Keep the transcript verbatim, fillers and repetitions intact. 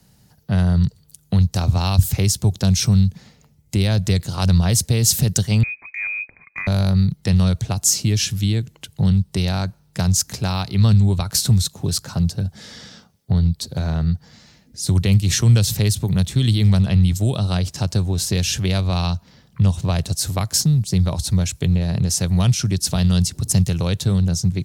Ähm, und da war Facebook dann schon der, der gerade MySpace verdrängt, ähm, der neue Platzhirsch wirkt und der ganz klar immer nur Wachstumskurs kannte. Und ähm, so denke ich schon, dass Facebook natürlich irgendwann ein Niveau erreicht hatte, wo es sehr schwer war, noch weiter zu wachsen. Sehen wir auch zum Beispiel in der, in der seven one Studie, zweiundneunzig Prozent der Leute, und da sind wir